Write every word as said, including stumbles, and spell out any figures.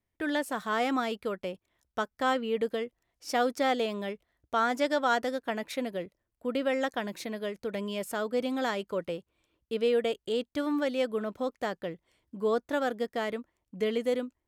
ട്ടുള്ള സഹായമായിക്കോട്ടെ, പക്കാ വീടുകൾ, ശൗചാലയങ്ങൾ, പാചകവാതക കണക്ഷനുകൾ, കുടിവെള്ള കണക്ഷനുകൾ തുടങ്ങിയ സൗകര്യങ്ങളായിക്കോട്ടെ, ഇവയുടെ ഏറ്റവും വലിയ ഗുണഭോക്താക്കൾ ഗോത്രവർഗക്കാരും ദളിതരും